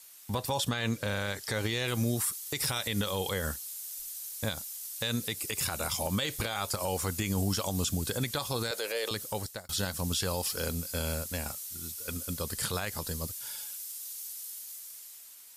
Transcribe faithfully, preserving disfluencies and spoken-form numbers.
wat was mijn uh, carrière move? Ik ga in de O R. Ja. En ik, ik ga daar gewoon mee praten over dingen hoe ze anders moeten. En ik dacht altijd redelijk overtuigd te zijn van mezelf. En, uh, nou ja, en, en dat ik gelijk had in wat.